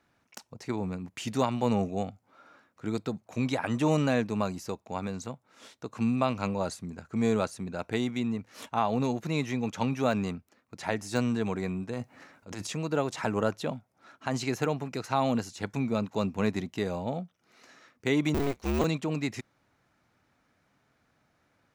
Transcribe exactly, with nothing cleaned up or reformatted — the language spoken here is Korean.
어떻게 보면 비도 한번 오고 그리고 또 공기 안 좋은 날도 막 있었고 하면서 또 금방 간 것 같습니다. 금요일 왔습니다. 베이비님, 아 오늘 오프닝의 주인공 정주환님 잘 드셨는지 모르겠는데 어쨌든 친구들하고 잘 놀았죠? 한식의 새로운 품격 상황원에서 제품 교환권 보내드릴게요. 베이비님 굿모닝 쫑디